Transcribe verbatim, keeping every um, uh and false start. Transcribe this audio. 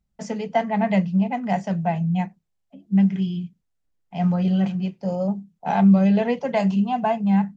kesulitan karena dagingnya kan nggak sebanyak negeri ayam boiler gitu. Ayam boiler itu dagingnya banyak.